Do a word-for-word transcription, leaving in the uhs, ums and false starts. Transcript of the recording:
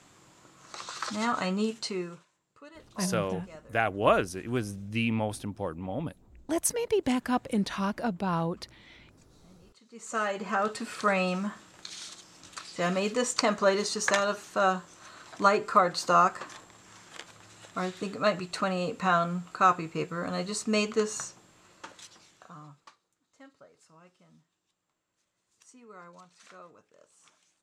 Now I need to put it all so together. So that was, it was the most important moment. Let's maybe back up and talk about... I need to decide how to frame. See, I made this template. It's just out of uh, light cardstock. Or I think it might be twenty-eight pound copy paper. And I just made this uh, template so I can see where I want to go with this.